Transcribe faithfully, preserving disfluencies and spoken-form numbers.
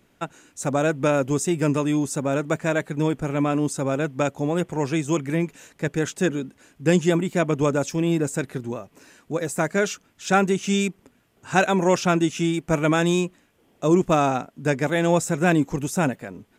سەبارەت بە دۆسەی گەندەڵی و سەبارەت بە کاراکردنەوەی پەرلەمان و سەبارەت بە کۆمەڵی پرۆژەی زۆر گرنگ کە پێشتر دەنگی ئەمریکا بە دوواداچوونی لەسەر کردووە و ئێستاکەش شاندێکی هەر ئەمڕۆ شاندێکی پەرلەمانی ئەوروپا دەگەڕێنەوە سەردانی کوردستانەکەن.